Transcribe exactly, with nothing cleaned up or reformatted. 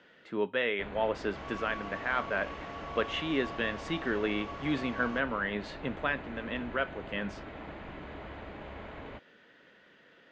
to obey, and Wallace has designed them to have that. But she has been secretly using her memories, implanting them in replicants.